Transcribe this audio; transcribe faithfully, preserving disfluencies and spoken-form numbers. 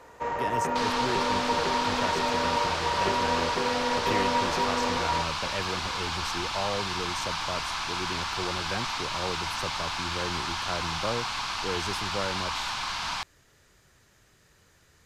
Again, it's, it's really fantastic to them. They've now a period piece custom drama, but everyone is able to see all the little subplots that leading up to one event, where all of the subplots be very neatly tied in the bow, whereas this was very much